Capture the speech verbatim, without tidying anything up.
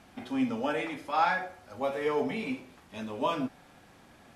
between the one eighty-five, what they owe me, and the one